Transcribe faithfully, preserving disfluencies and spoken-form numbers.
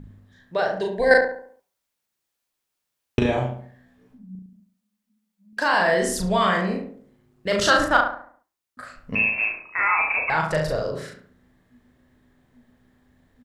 But the word, yeah, because one, them shut it up after twelve.